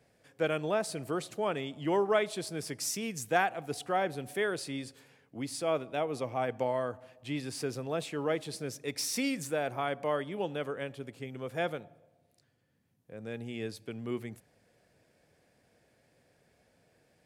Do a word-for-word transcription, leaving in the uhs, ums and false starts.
that unless, in verse twenty, your righteousness exceeds that of the scribes and Pharisees, we saw that that was a high bar. Jesus says, unless your righteousness exceeds that high bar, you will never enter the kingdom of heaven. And then he has been moving